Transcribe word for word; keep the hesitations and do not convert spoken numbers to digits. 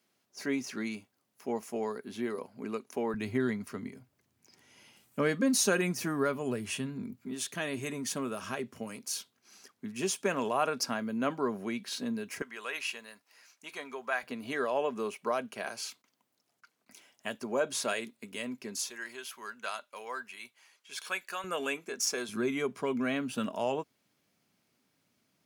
three three four four zero. We look forward to hearing from you. Now, we've been studying through Revelation, just kind of hitting some of the high points. We've just spent a lot of time, a number of weeks in the tribulation, and you can go back and hear all of those broadcasts at the website, again, consider his word dot org. Just click on the link that says radio programs and all of